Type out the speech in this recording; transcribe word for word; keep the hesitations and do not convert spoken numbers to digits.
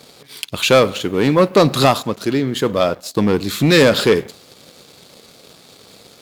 עכשיו, כשבאים עוד פעם טרח, מתחילים עם שבת, זאת אומרת, לפני החטא.